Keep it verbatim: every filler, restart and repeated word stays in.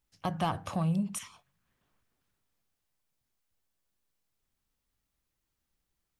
at that point.